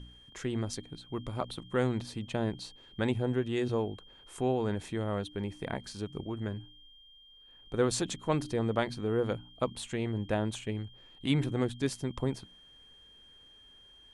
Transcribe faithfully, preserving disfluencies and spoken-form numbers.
Tree massacres would perhaps have grown to see giants, many hundred years old, fall in a few hours beneath the axes of the woodmen. But there was such a quantity on the banks of the river, upstream and downstream, even to the most distant points of